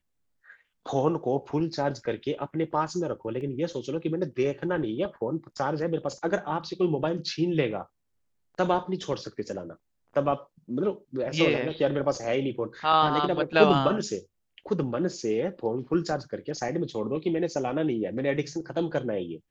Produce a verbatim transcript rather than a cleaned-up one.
Phone को full charge करके अपने पास में रखो, लेकिन ये सोच लो कि मैंने देखना नहीं है, फोन चार्ज है मेरे पास। अगर आपसे कोई मोबाइल छीन लेगा तब आप नहीं छोड़ सकते चलाना, तब आप मतलब ऐसा हो जाएगा कि यार मेरे पास है ही नहीं फोन। हाँ, लेकिन मतलब खुद मन से खुद मन से फोन फुल चार्ज करके साइड में छोड़ दो कि मैंने चलाना नहीं है, मैंने एडिक्शन खत्म करना है ये,